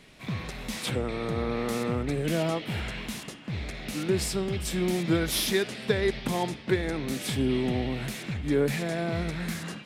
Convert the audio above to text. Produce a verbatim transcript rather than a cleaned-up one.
Turn it up. Listen to the shit they pump into your head.